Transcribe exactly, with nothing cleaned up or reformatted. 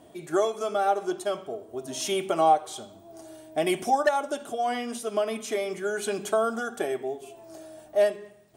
He drove them out of the temple with the sheep and oxen. And he poured out of the coins the money changers and turned their tables. And